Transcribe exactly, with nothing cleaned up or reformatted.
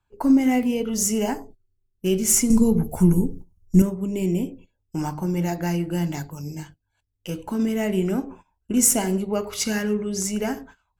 Ekkomera ly'e Luzira lye lisinga obukulu n'obunene mu makomera ga Uganda gonna. Ekkomera lino lisangibwa ku kyalo Luzira